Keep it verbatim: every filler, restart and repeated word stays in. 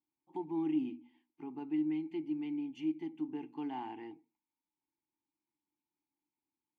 Dopo morì, probabilmente di meningite tubercolare.